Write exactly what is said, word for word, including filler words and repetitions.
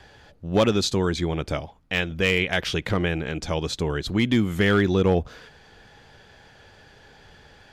What are the stories you want to tell? And they actually come in and tell the stories. We do very little